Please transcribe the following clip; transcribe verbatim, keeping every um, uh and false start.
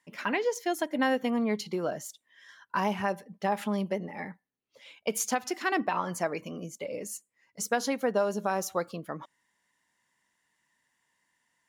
It kind of just feels like another thing on your to-do list. I have definitely been there. It's tough to kind of balance everything these days, especially for those of us working from home.